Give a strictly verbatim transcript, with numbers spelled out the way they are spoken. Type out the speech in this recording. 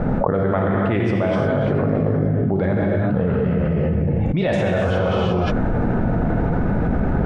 Akkor azért már két szobás Budán. Mire szeret a Sas?